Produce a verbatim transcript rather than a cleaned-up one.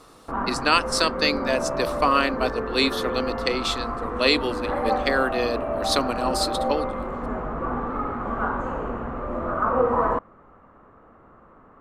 is not something that's defined by the beliefs or limitations or labels that you've inherited or someone else has told you.